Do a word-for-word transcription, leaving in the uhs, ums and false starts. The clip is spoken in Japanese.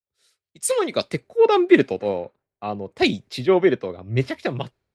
いつの間にか鉄鋼弾ベルトと、あの、対地上ベルトがめちゃくちゃま